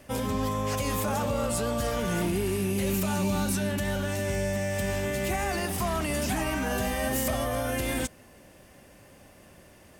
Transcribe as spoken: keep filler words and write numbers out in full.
If I wasn't L A, if I wasn't L A, California dreaming.